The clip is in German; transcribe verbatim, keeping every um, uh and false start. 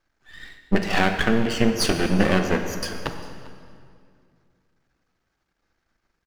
mit herkömmlichem Zylinder ersetzt.